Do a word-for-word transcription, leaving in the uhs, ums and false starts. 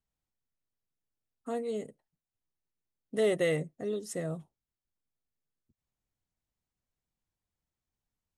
하긴, 네네, 알려주세요.